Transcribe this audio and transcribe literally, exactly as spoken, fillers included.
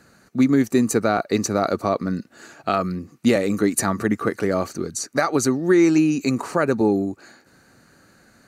We moved into that into that apartment, um, yeah, in Greektown pretty quickly afterwards. That was a really incredible